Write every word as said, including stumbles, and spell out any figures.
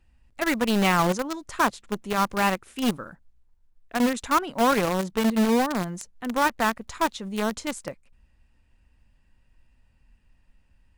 Everybody now is a little touched with the operatic fever, and there's Tommy Oriole has been to New Orleans and brought back a touch of the artistic.